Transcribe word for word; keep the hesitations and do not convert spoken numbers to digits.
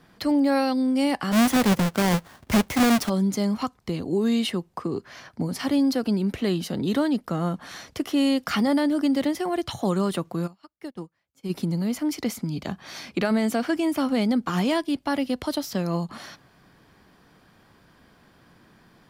대통령의 암살에다가 베트남 전쟁 확대, 오일 쇼크, 뭐 살인적인 인플레이션 이러니까 특히 가난한 흑인들은 생활이 더 어려워졌고요. 학교도 제 기능을 상실했습니다. 이러면서 흑인 사회에는 마약이 빠르게 퍼졌어요.